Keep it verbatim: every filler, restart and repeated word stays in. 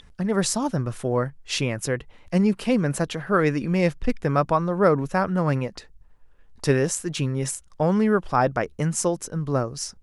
"I never saw them before," she answered, "and you came in such a hurry that you may have picked them up on the road without knowing it." To this the genius only replied by insults and blows.